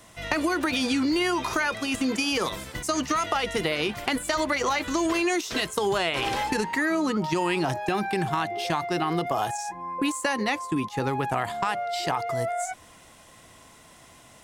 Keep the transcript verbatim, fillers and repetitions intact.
And we're bringing you new crowd-pleasing deals. So drop by today and celebrate life the Wiener Schnitzel way. To the girl enjoying a Dunkin' hot chocolate on the bus, we sat next to each other with our hot chocolates.